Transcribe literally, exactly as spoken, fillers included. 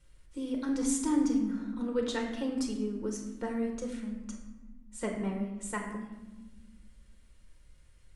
The understanding on which I came to you was very different, said Mary sadly.